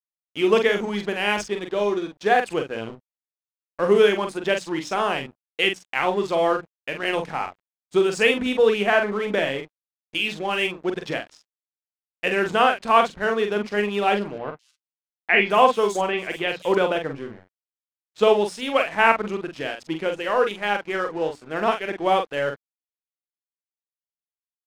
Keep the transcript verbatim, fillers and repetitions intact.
You look at who he's been asking to go to the Jets with him, or who they wants the Jets to re-sign, it's Al Lazard and Randall Cobb. So the same people he had in Green Bay, he's wanting with the Jets. And there's not talks apparently of them trading Elijah Moore. And he's also wanting, I guess, Odell Beckham Junior So we'll see what happens with the Jets because they already have Garrett Wilson. They're not going to go out there